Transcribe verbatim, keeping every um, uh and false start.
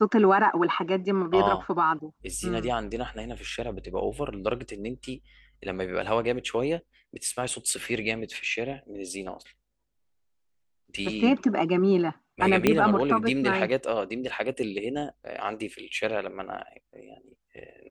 صوت الورق والحاجات دي لما بيضرب اه في بعضه. الزينه دي امم. عندنا احنا هنا في الشارع بتبقى اوفر لدرجه ان انت لما بيبقى الهواء جامد شويه بتسمعي صوت صفير جامد في الشارع من الزينه اصلا. بس هي دي بتبقى جميلة، ما هي انا جميله، بيبقى ما انا بقول لك دي مرتبط من معايا. الحاجات اه دي من الحاجات اللي هنا آه، عندي في الشارع لما انا يعني آه،